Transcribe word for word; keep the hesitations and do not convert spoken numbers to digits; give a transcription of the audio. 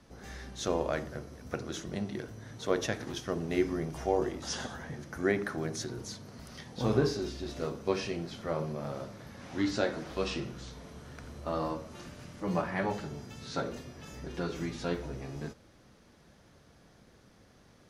So I, I, but it was from India. So I checked, it was from neighboring quarries. Right. Great coincidence. So wow. This is just a bushings from uh, recycled bushings uh, from a Hamilton site that does recycling. And it